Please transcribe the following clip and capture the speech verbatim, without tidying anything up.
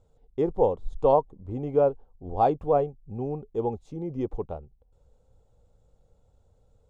এরপর stock, vinegar, white wine, নুন এবং চিনি দিয়ে ফোটান।